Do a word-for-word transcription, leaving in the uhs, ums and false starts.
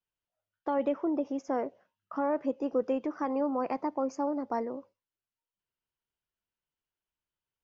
তই দেখোন দেখিছই, ঘৰৰ ভেটি গোটেইটো খান্দিও মই এটা পইচাও নাপালোঁ।